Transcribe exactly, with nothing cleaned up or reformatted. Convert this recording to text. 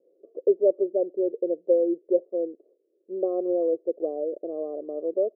is represented in a very different, non-realistic way in a lot of Marvel books.